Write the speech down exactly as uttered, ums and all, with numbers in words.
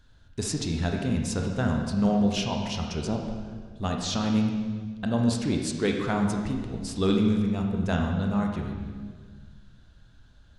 The city had again settled down to normal shop shutters up, lights shining, and on the streets great crowds of people slowly moving up and down and arguing.